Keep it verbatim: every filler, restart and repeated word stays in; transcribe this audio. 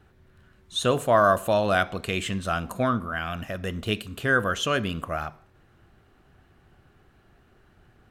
So far, our fall applications on corn ground have been taking care of our soybean crop.